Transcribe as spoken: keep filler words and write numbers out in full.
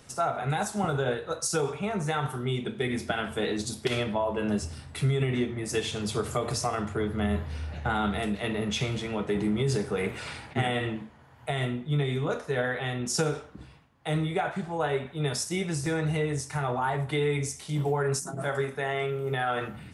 stuff. And that's one of the, so hands down for me, the biggest benefit is just being involved in this community of musicians who are focused on improvement um, and, and, and changing what they do musically. And, and, you know, you look there and so, and you got people like, you know, Steve is doing his kind of live gigs, keyboard and stuff, everything, you know, and